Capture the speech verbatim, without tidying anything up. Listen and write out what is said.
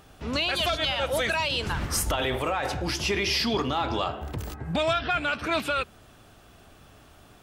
Нынешняя Украина. Стали врать уж чересчур нагло. Балаган открылся.